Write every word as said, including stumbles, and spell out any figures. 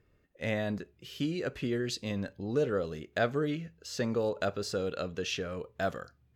And he appears in literally every single episode of the show ever.